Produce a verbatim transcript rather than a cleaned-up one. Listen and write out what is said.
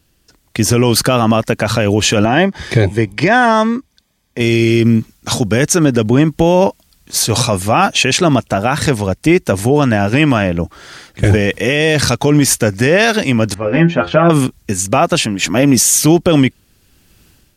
כי זה לא הוזכר, אמרת ככה ירושלים, כן. וגם אנחנו בעצם מדברים פה סוחבה שיש לה מטרה חברתית עבור הנערים האלו, כן. ואיך הכל מסתדר עם הדברים שעכשיו הסברת שהם נשמעים לי סופר